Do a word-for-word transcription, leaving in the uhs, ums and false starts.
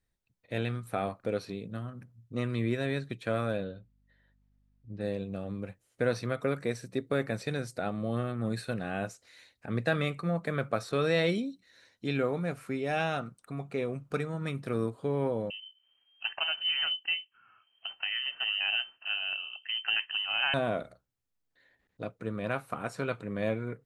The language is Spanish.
El enfado, pero sí, no, ni en mi vida había escuchado del, del nombre. Pero sí me acuerdo que ese tipo de canciones estaban muy, muy sonadas. A mí también como que me pasó de ahí y luego me fui a, como que un primo me introdujo. La primera fase o la primera